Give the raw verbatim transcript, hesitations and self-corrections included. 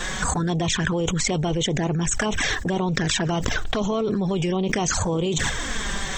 خانه در شهرهای روسیه به ویژه در مسکو گرانتر شود. تا حال مهاجرانی که از خارج